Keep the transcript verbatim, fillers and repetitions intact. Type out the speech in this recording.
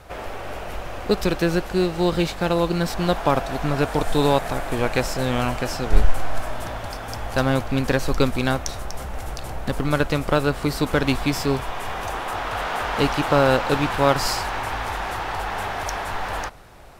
Eu de certeza que vou arriscar logo na segunda parte, mas é por todo o ataque, eu já quero saber, eu não quero saber. Também o que me interessa é o campeonato. Na primeira temporada foi super difícil a equipa habituar-se